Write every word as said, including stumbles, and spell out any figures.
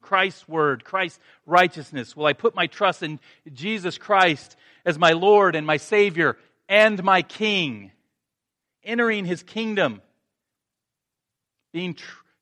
Christ's word, Christ's righteousness? Will I put my trust in Jesus Christ as my Lord and my Savior and my King? Entering His kingdom. Being tr-